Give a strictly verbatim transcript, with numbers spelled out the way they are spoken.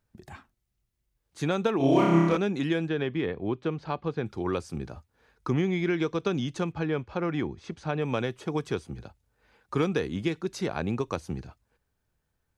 지난달 오월 물가는 일 년 전에 비해 오 점 사 퍼센트 올랐습니다. 금융위기를 겪었던 이천팔 년 팔월 이후 십사 년 만에 최고치였습니다. 그런데 이게 끝이 아닌 것 같습니다.